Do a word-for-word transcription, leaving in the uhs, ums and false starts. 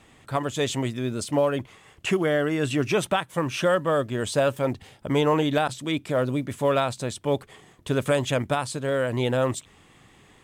Conversation with you this morning. Two areas. You're just back from Cherbourg yourself, and I mean, only last week or the week before last, I spoke to the French ambassador, and he announced